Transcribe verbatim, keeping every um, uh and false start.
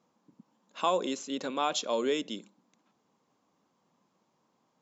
How is it March already?